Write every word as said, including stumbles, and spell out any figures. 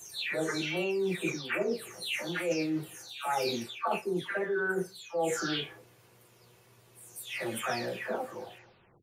that remain to be raped and raised by these fucking predators, vultures, and China's capital.